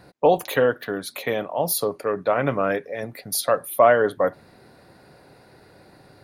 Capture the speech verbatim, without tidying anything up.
Both characters can also throw dynamite and can start fires by